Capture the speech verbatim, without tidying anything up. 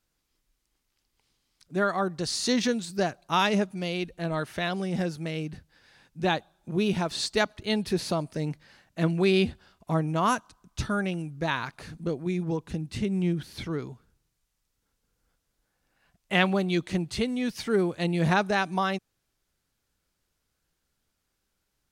There are decisions that I have made and our family has made that we have stepped into something and we are not turning back, but we will continue through. And when you continue through and you have that mind,